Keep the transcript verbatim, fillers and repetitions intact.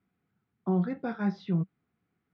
En réparation.